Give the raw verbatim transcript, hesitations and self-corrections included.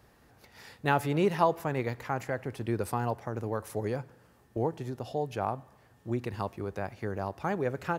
Now, if you need help finding a contractor to do the final part of the work for you or to do the whole job, we can help you with that here at Alpine. We have a contractor